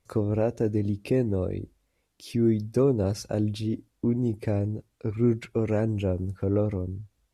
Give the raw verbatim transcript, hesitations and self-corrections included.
kovrata de likenoj, kiuj donas al ĝi unikan ruĝ-oranĝan koloron.